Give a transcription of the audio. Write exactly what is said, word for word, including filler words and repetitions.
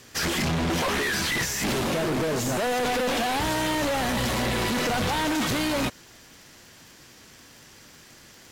Eu quero gozar. Secretária, que trabalho de